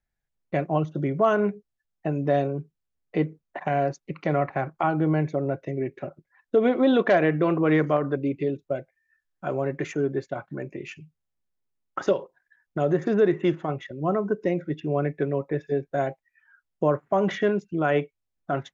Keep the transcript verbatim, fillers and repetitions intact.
can also be one, and then it has it cannot have arguments or nothing returned. So we, we'll look at it. Don't worry about the details, but I wanted to show you this documentation. So now this is the receive function. One of the things which you wanted to notice is that for functions like const